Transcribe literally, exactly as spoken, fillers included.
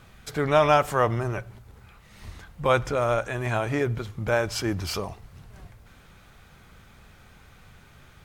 No, not for a minute. But uh, anyhow, he had bad seed to sow.